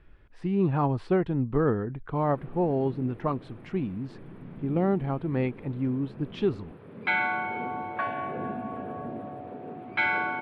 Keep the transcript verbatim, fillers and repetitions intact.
Seeing how a certain bird carved holes in the trunks of trees, he learned how to make and use the chisel.